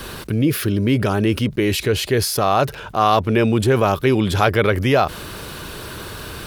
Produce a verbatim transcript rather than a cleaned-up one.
اپنی فلمی گانے کی پیشکش کے ساتھ آپ نے مجھے واقعی الجھا کر رکھ دیا۔